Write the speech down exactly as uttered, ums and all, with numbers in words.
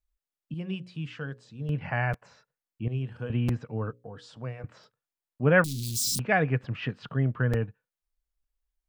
you need t-shirts, you need hats, you need hoodies or or swants, whatever. You got to get some shit screen printed.